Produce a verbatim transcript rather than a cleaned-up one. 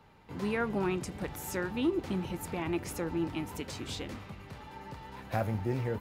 We are going to put serving in Hispanic Serving Institution. Having been here